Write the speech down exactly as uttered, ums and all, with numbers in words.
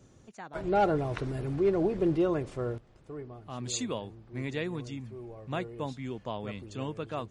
Not an ultimatum. You know, we've been dealing for three months. အာမရှိပါဘူးနိုင်ငံခြားရေးဝန်ကြီး Mike Pompeo ပါဝင်ကျွန်တော်တို့ဘက်က